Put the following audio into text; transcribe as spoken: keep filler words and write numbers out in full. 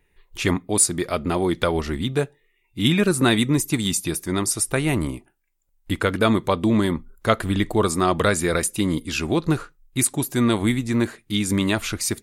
чем особи одного и того же вида или разновидности в естественном состоянии. И когда мы подумаем, как велико разнообразие растений и животных, искусственно выведенных и изменявшихся в